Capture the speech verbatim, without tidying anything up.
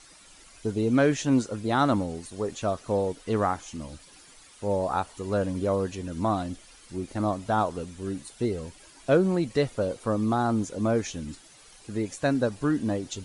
to the emotions of the animals, which are called irrational. For after learning the origin of mind, we cannot doubt that brutes feel, only differ from man's emotions, to the extent that brute nature